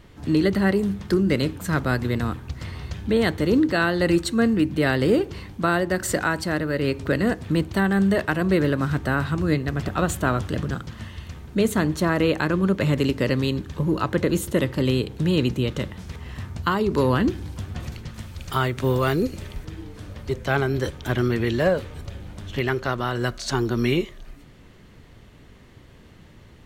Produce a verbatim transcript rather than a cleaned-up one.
නිලධාරීන් තුන් දෙනෙක් සහභාගී වෙනවා. මේ අතරින් ගාල්ල රිච්මන්ඩ් විද්‍යාලයේ බාලදක්ෂ ආචාර්යවරයෙක් වන මෙත්තානන්ද අරඹෙවල මහතා හමු වෙන්න මට අවස්ථාවක් ලැබුණා. මේ සංචාරයේ අරමුණු පැහැදිලි කරමින් ඔහු අපට විස්තර කළේ මේ විදියට. ආයුබෝවන්. ආයුබෝවන්. මෙත්තානන්ද අරඹෙවල ශ්‍රී ලංකා බාලදක්ෂ සංගමේ